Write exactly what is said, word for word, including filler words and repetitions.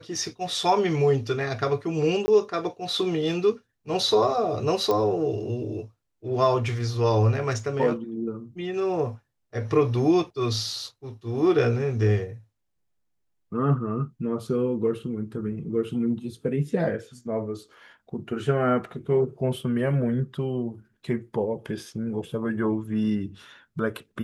que se consome muito, né? Acaba que o mundo acaba consumindo não só, não só o, o audiovisual, né? Mas também Pode ir. consumindo é, produtos, cultura, né? De... Aham. Nossa, eu gosto muito também. Eu gosto muito de experienciar essas novas culturas. Tinha uma época que eu consumia muito K-pop, assim, gostava de ouvir Blackpink,